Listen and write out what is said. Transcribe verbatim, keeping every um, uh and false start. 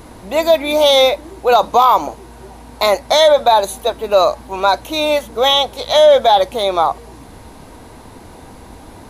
bigger than you had with Obama. And everybody stepped it up. From my kids, grandkids, everybody came out.